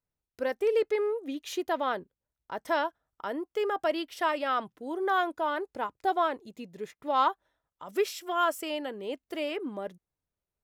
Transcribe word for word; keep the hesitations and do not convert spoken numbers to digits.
प्रतिलिपिं वीक्षितवान्, अथ अन्तिमपरीक्षायां पूर्णाङ्कान् प्राप्तवान् इति दृष्ट्वा अविश्वासेन नेत्रे मर्दितः।